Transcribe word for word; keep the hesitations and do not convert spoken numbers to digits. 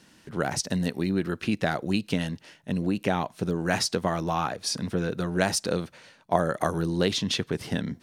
rest, and that we would repeat that week in and week out for the rest of our lives and for the, the rest of our, our relationship with him.